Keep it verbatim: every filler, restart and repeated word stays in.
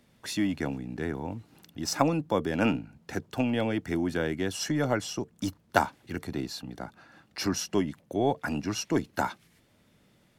시의 경우인데요. 이 상훈법에는 대통령의 배우자에게 수여할 수 있다 이렇게 되어 있습니다. 줄 수도 있고 안 줄 수도 있다.